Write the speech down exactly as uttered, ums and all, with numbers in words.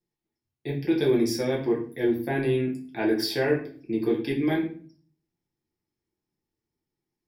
Es protagonizada por Elle Fanning, Alex Sharp, Nicole Kidman.